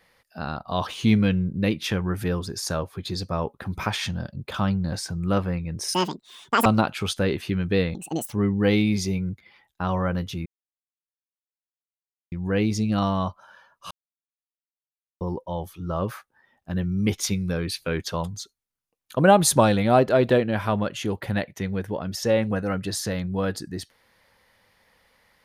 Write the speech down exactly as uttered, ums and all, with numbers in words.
uh, our human nature reveals itself, which is about compassionate and kindness and loving and serving. That's our natural state of human beings. And it's through raising our energy, raising our level of love and emitting those photons. I mean, I'm smiling. I, I don't know how much you're connecting with what I'm saying, whether I'm just saying words at this